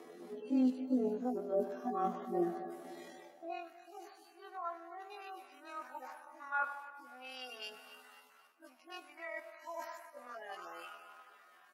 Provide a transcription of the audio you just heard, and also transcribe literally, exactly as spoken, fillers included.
Give your testimony.